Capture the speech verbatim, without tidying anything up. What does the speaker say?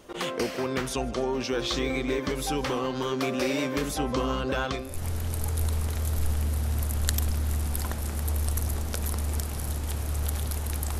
Eu punem son gros, je chérie, levez-moi sous ban, mami, levez-moi sous ban, darling.